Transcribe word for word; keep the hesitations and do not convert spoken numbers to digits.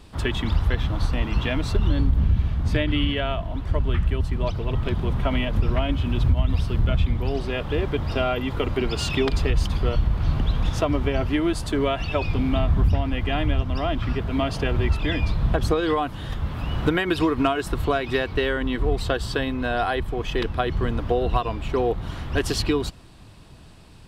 Teaching professional Sandy Jamieson, and Sandy, uh, I'm probably guilty, like a lot of people, of coming out to the range and just mindlessly bashing balls out there, but uh, you've got a bit of a skill test for some of our viewers to uh, help them uh, refine their game out on the range and get the most out of the experience. Absolutely, Ryan. The members would have noticed the flags out there, and you've also seen the A four sheet of paper in the ball hut, I'm sure. It's a skills